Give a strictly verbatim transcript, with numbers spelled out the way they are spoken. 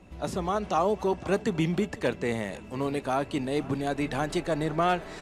असमानताओं को प्रतिबिंबित करते हैं। उन्होंने कहा कि नए बुनियादी ढांचे का निर्माण